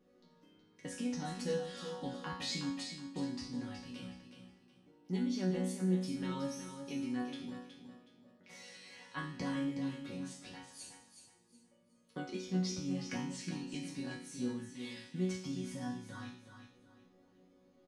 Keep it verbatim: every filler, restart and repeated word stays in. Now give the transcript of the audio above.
Es geht heute um Abschied und Neubeginn. Nimm mich am besten mit hinaus in die Natur, an deinen Lieblingsplatz. Und ich wünsche dir ganz viel Inspiration mit dieser neuen